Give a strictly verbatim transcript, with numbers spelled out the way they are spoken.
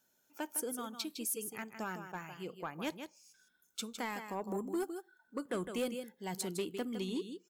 Vắt sữa non trước khi sinh an toàn và hiệu quả nhất. Chúng ta có bốn bước. Bước đầu tiên là chuẩn bị tâm lý.